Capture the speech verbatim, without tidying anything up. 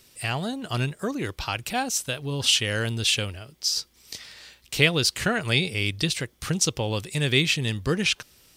Allen on an earlier podcast that we'll share in the show notes. Cale is currently a district principal of innovation in British